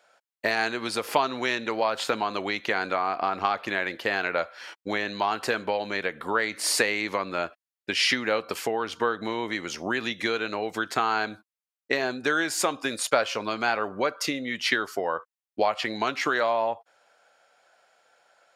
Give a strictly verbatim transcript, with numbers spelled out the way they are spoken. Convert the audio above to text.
And it was a fun win to watch them on the weekend on, on Hockey Night in Canada when Montembeault made a great save on the, the shootout, the Forsberg move. He was really good in overtime. And there is something special, no matter what team you cheer for, watching Montreal